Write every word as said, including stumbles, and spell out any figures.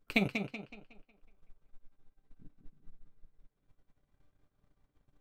King, king, king, king, king.